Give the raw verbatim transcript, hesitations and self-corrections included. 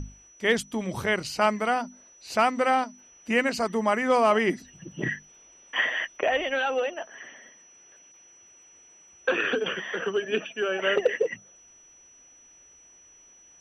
que es tu mujer Sandra. Sandra, tienes a tu marido David. Cari, enhorabuena. Buenísima, gracias.